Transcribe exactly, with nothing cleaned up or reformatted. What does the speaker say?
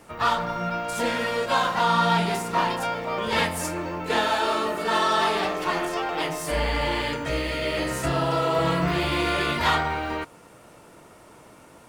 Up to the highest height, let's go fly a kite and send it soaring up.